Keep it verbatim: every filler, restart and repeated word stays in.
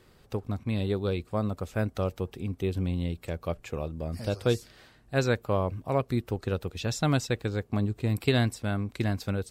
milyen jogaik vannak a fenntartott intézményeikkel kapcsolatban. Ez Tehát, az. hogy ezek az alapítókiratok és es em es-ek, ezek mondjuk ilyen kilencven-kilencvenöt